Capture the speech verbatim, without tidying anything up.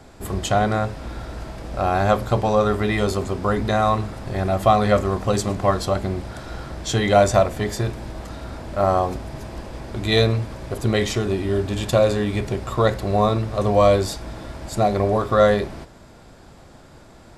from China. Uh, I have a couple other videos of the breakdown, and I finally have the replacement part so I can show you guys how to fix it. Um, again, you have to make sure that your digitizer, you get the correct one, otherwise it's not going to work right.